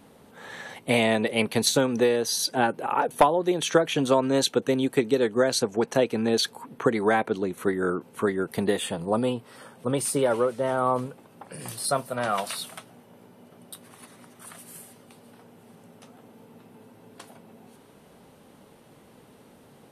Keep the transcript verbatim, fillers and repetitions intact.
and and consume this. Uh, I follow the instructions on this, but then you could get aggressive with taking this pretty rapidly for your for your condition. Let me let me see. I wrote down something else.